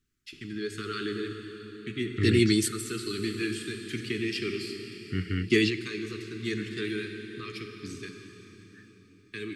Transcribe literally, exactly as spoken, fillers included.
Şimdi vesaire halledelim. Bir evet. deneyim insan stres oluyor. Bir de üstüne Türkiye'de yaşıyoruz. Hı hı. Gelecek kaygı zaten diğer ülkelere göre daha çok bizde.